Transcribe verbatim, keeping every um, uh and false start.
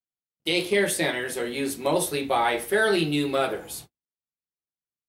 Daycare centers are used mostly by fairly new mothers.